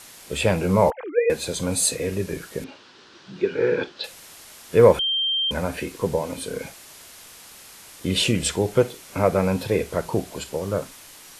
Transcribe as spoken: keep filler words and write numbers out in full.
Då kände du magen sig som en säl i buken. Gröt. Det var för han fick på barnens ö. I kylskåpet hade han en trepack kokosbollar.